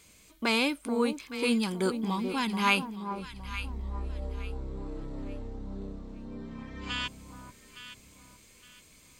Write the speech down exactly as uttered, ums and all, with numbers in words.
Bé vui khi nhận được món quà này.